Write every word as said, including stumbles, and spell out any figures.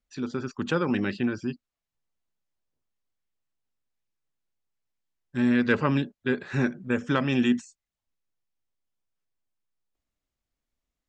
Si los has escuchado, me imagino así. Eh, de, Fami- de, de Flaming Lips.